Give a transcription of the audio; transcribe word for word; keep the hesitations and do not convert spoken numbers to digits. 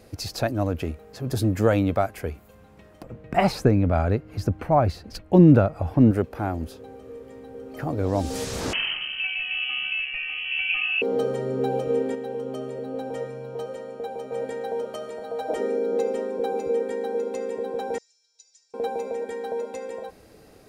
It is technology, so it doesn't drain your battery. But the best thing about it is the price. It's under a hundred pounds. You can't go wrong.